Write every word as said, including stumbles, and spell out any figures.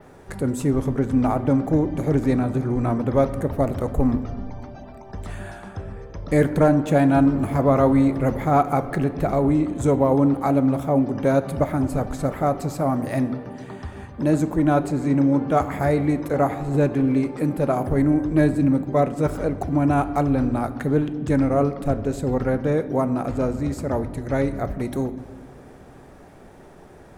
كتمسي بخبرتنا عدمكو دحر زينا زهلونا مدبات كفالتكم إيرتران تشاينان حباراوي ربحا أبكل التأوي زوباون عالم لخاون قدات بحان سابك سرحات سوامعين نازي كوينات زين مودع حايلي راح زاد اللي انت دعوينو نازي مكبار زخل كمانا ألنا كبل جنرال تادس ورده وانا أزازي سراوي تغراي أفليتو